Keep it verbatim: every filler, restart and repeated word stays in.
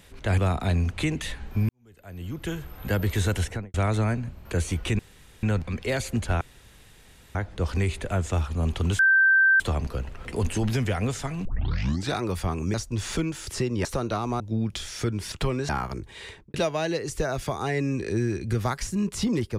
Da war ein Kind nur mit einer Jute. Da habe ich gesagt, das kann nicht wahr sein, dass die Kinder am ersten Tag doch nicht einfach so ein Tonnes haben können. Und so sind wir angefangen. Sind wir angefangen. Mit ersten fünfzehn Jahren, damals gut fünf Tonnen Jahren. Mittlerweile ist der Verein äh, gewachsen, ziemlich gewachsen.